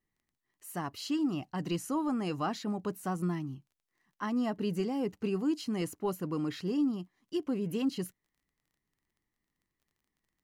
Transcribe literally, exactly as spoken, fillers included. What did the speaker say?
Сообщения, адресованные вашему подсознанию. Они определяют привычные способы мышления и поведенческие